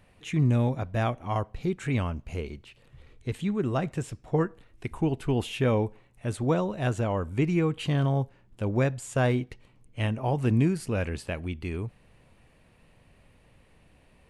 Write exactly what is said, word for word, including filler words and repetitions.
let you know about our Patreon page. If you would like to support the Cool Tools Show, as well as our video channel, the website, and all the newsletters that we do,